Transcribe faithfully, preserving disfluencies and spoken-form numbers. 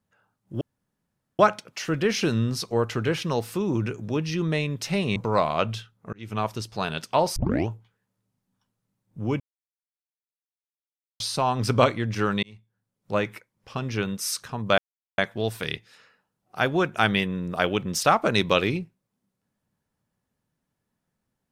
What traditions or traditional food would you maintain abroad, or even off this planet? Also, would songs about your journey, like Pungent's Come Back, Back Wolfie? I would, I mean, I wouldn't stop anybody.